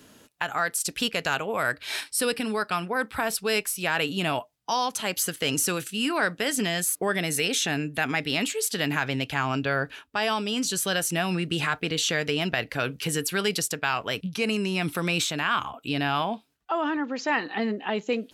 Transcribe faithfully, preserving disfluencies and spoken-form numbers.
at arts topeka dot org. So it can work on WordPress, Wix, yada, you know, all types of things. So if you are a business organization that might be interested in having the calendar, by all means, just let us know and we'd be happy to share the embed code, because it's really just about like getting the information out, you know? Oh, one hundred percent. And I think